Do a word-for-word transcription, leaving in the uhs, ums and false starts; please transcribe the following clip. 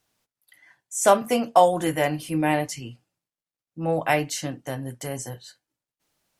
Something older than humanity, more ancient than the desert.